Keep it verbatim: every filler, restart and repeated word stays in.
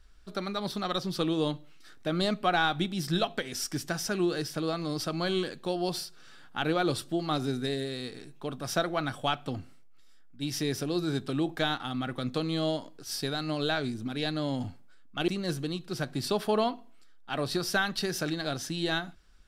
Te mandamos un abrazo, un saludo. También para Bibis López, que está salud saludando. Samuel Cobos, arriba los Pumas, desde Cortázar, Guanajuato. Dice, saludos desde Toluca a Marco Antonio Sedano Lavis, Mariano Martínez Benito Sactisóforo, a Rocío Sánchez, Salina García,